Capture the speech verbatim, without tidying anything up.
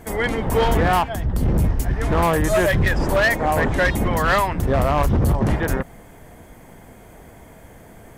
The wind was blowing. Yeah. I didn't no, you did. I get slack if I tried to go around. Yeah, that was, no, you did it.